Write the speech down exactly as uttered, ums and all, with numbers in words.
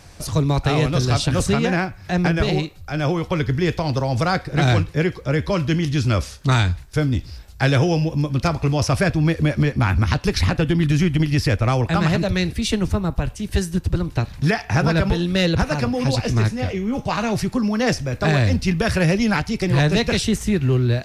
المعطيات الشخصيه نسخه منها. انا هو انا هو يقول لك بلي طوندر اون فراك ريكول ألفين وتسعطاش آه. فهمني اللي هو مطابق المواصفات وما ما, ما, ما حطلكش حتى ألفين وثمانية عشر ألفين وسبعطاش راهو القمح. اما هذا ما ينفيش انه فما بارتي فزدت بالمطر. لا هذا بالمال هذا كموضوع استثنائي ويوقع راهو في كل مناسبه. توا آه. انت الباخره هذه نعطيك هذاك ايش يصير له